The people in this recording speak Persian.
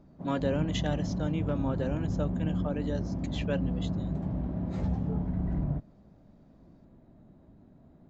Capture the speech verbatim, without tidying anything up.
مادران شهرستانی و مادران ساکن خارج از کشور نوشته‌اند.